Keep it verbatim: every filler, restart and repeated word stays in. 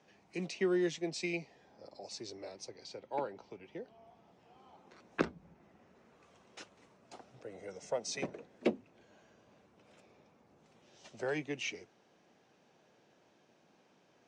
Interiors, you can see, uh, all-season mats, like I said, are included here. Bring here the front seat. Very good shape.